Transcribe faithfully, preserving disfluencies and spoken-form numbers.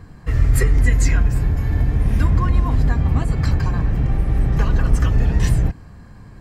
全然違うんです。どこにも負担がまずかからない。だから使ってるんです。